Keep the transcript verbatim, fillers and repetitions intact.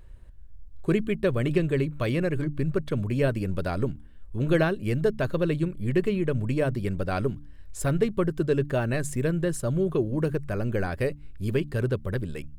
குறிப்பிட்ட வணிகங்களைப் பயனர்கள் பின்பற்ற முடியாது என்பதாலும், உங்களால் எந்தத் தகவலையும் இடுகையிட முடியாது என்பதாலும், சந்தைப்படுத்துதலுக்கான சிறந்த சமூக ஊடகத் தளங்களாக இவை கருதப்படவில்லை.